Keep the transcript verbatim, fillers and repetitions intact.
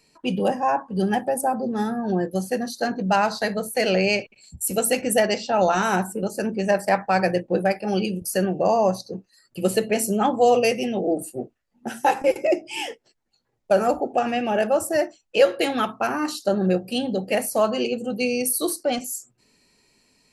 Rápido, é rápido, não é pesado, não. É você no instante baixa, aí você lê. Se você quiser deixar lá, se você não quiser, você apaga depois. Vai que é um livro que você não gosta, que você pensa, não vou ler de novo. Para não ocupar a memória. É você. Eu tenho uma pasta no meu Kindle que é só de livro de suspense.